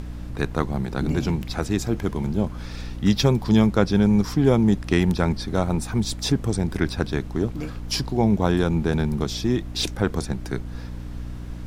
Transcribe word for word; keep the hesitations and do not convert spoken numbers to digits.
됐다고 합니다. 근데 네. 좀 자세히 살펴보면요. 이천구 년까지는 훈련 및 게임 장치가 한 삼십칠 퍼센트를 차지했고요. 네. 축구공 관련되는 것이 십팔 퍼센트,